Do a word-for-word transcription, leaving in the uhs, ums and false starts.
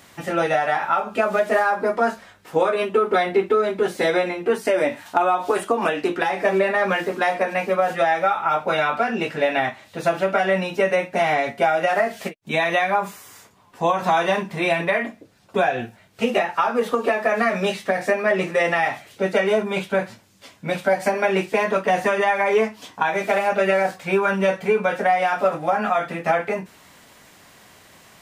Cancel हो जा रहा है। अब क्या बच रहा है आपके पास, four into twenty two into seven into seven. अब आपको इसको मल्टीप्लाई कर लेना है। मल्टीप्लाई करने के बाद जो आएगा आपको यहाँ पर लिख लेना है। तो सबसे पहले नीचे देखते हैं क्या हो जा रहा है, थ्री, ये आ जाएगा four thousand three hundred twelve. ठीक है, अब इसको क्या करना है, मिक्स फ्रैक्शन में लिख देना है। तो चलिए मिक्स फ्रैक्शन मिक्स फ्रैक्शन में लिखते हैं। तो कैसे हो जाएगा, ये आगे करेंगे तो हो जाएगा थ्री वन जा थ्री, बच रहा है यहाँ पर वन और थ्री थर्टीन